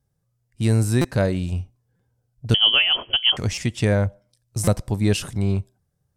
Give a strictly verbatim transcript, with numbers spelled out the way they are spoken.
języka i o świecie z nadpowierzchni